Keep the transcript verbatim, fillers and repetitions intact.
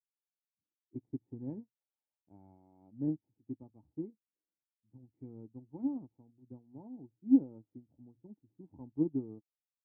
exceptionnel, euh, même si c'était pas parfait. Donc, euh, donc voilà, enfin, au bout d'un moment aussi, euh, c'est une promotion qui souffre un peu de,